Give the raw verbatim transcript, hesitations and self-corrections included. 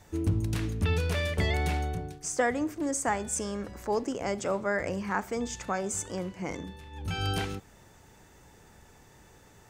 Starting from the side seam, fold the edge over a half inch twice and pin.